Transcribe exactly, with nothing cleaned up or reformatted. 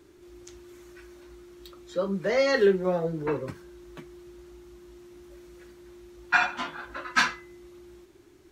Something badly wrong with them.